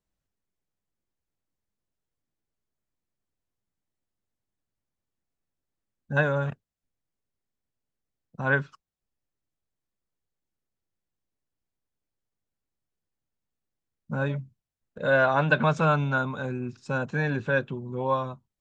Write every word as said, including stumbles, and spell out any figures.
ايوه ايوه، عارف. ايوه. آه، عندك مثلا السنتين اللي فاتوا اللي هو